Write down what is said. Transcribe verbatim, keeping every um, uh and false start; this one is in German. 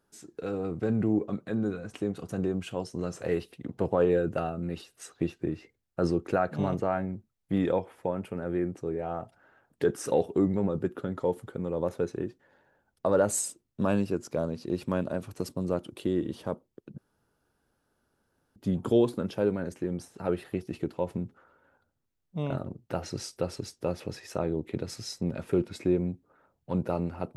äh, wenn du am Ende deines Lebens auf dein Leben schaust und sagst, ey, ich bereue da nichts richtig. Also klar kann man Mhm. sagen, wie auch vorhin schon erwähnt, so ja, du hättest auch irgendwann mal Bitcoin kaufen können oder was weiß ich. Aber das meine ich jetzt gar nicht. Ich meine einfach, dass man sagt, okay, ich habe die großen Entscheidungen meines Lebens habe ich richtig getroffen. Mhm. Ähm, das ist, das ist das, was ich sage, okay, das ist ein erfülltes Leben. Und dann hat